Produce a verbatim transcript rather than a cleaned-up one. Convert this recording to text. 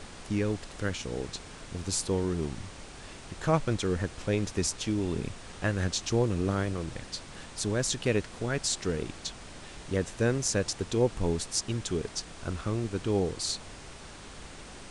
the oak threshold of the storeroom. The carpenter had planed this duly, and had drawn a line on it, so as to get it quite straight. He had then set the doorposts into it, and hung the doors.